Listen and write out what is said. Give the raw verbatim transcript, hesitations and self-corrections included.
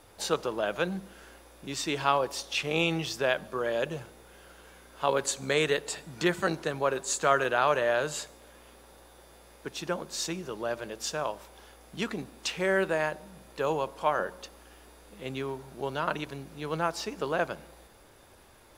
of the leaven. You see how it's changed that bread, how it's made it different than what it started out as. But you don't see the leaven itself. You can tear that dough apart, and you will not even you will not see the leaven.